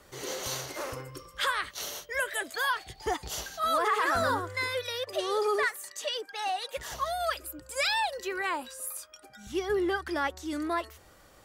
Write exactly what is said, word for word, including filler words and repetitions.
Ha! Look at that! Oh, wow. No, Loopy, Ooh. That's too big. Oh, it's dangerous. You look like you might